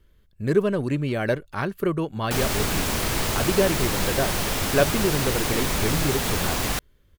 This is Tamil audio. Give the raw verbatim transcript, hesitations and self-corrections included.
நிறுவன உரிமையாளர் ஆல்ஃபிரடோ மாயா ஓர்டிஸ், அதிகாரிகள் வந்ததால் கிளப்பில் இருந்தவர்களை வெளியேறச் சொன்னார்.